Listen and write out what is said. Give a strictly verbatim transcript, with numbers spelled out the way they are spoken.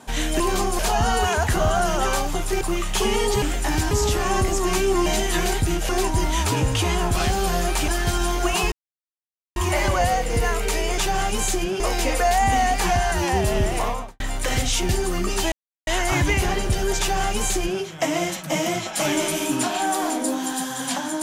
We can't just ask try cause we met her before that we can't work it out. We can't work it out. Try and see okay, baby. That's you and me. All you gotta do is try and see. Eh, eh, eh.